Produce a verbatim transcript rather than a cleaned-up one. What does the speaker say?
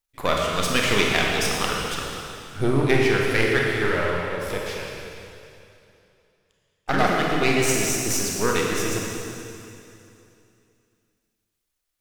question. Let's make sure we have this one hundred percent. Who is your favorite hero of fiction? I don't like the way this is this is worded. This isn't